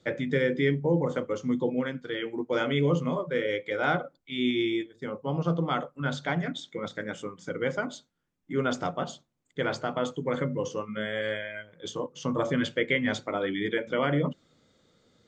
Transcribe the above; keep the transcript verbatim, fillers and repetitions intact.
a ti te dé tiempo, por ejemplo, es muy común entre un grupo de amigos, ¿no? De quedar y decimos, vamos a tomar unas cañas, que unas cañas son cervezas, y unas tapas. Que las tapas, tú, por ejemplo, son, eh, eso, son raciones pequeñas para dividir entre varios.